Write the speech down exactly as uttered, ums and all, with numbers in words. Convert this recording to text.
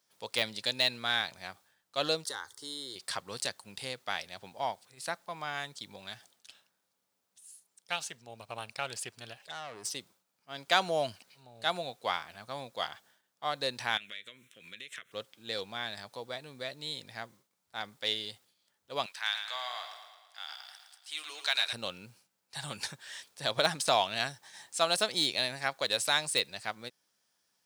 โปรแกรมจริงก็แน่นมากนะครับก็เริ่มจากที่ขับรถจากกรุงเทพไปนะผมออกสักประมาณกี่โมงนะเก้าสิบโมงประมาณเก้าหรือสิบนั่นแหละเก้าหรือสิบมันเก้าโมงเก้าโมงกว่าๆนะครับเก้าโมงกว่าก็เดินทางไปก็ผมไม่ได้ขับรถเร็วมากนะครับก็แวะนู่นแวะนี่นะครับตามไประหว่างทางก็ที่รู้กันอ่ะถนนถนนแถวพระรามสองนะซ่อมแล้วซ่อมอีกอะไรนะครับกว่าจะสร้างเสร็จนะครับ